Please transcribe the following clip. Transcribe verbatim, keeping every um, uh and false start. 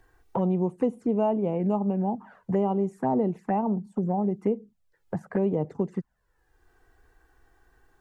Au niveau festival, il y a énormément. D'ailleurs, les salles, elles ferment souvent l'été parce qu'il y a trop de festivals.